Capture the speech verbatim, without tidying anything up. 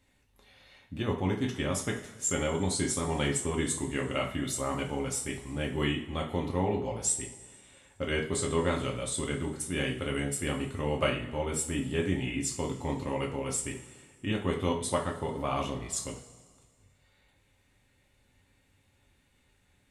Geopolitički aspekt se ne odnosi samo na istorijsku geografiju same bolesti, nego i na kontrolu bolesti. Rijetko se događa da su redukcija i prevencija mikroba i bolesti jedini ishod kontrole bolesti, iako je to svakako važan ishod.